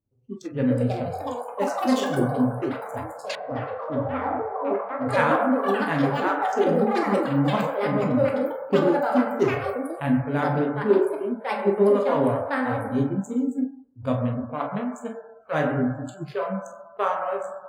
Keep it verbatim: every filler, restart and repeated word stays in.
future generations, especially in states like County and absolutely not willing to do something and collaborate closely with all of our agencies, government departments, private institutions, farmers,